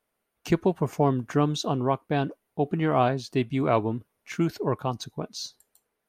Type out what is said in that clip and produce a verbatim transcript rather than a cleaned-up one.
Kipple performed drums on rock band Open Your Eyes' debut album, Truth or Consequence?